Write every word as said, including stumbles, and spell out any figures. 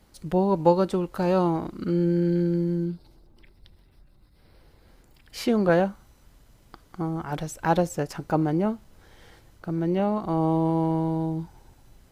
뭐, 뭐가 좋을까요? 음, 쉬운가요? 어, 알았, 알았어요. 잠깐만요. 잠깐만요. 어,